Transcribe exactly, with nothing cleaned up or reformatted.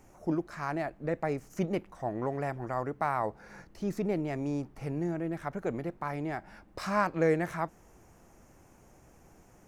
คุณลูกค้าเนี่ยได้ไปฟิตเนสของโรงแรมของเราหรือเปล่าที่ฟิตเนสเนี่ยมีเทรนเนอร์ด้วยนะครับถ้าเกิดไม่ได้ไปเนี่ยพลาดเลยนะครับ